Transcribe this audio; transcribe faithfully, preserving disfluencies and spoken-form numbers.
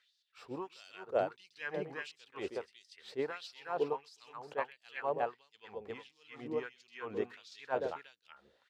সুরকার দুটি গ্র্যামি পুরস্কার পেয়েছেন, সেরা সেরা সাউন্ড ট্র্যাক অ্যালবাম এবং ভিজুয়াল জন্য লেখা সেরা গান।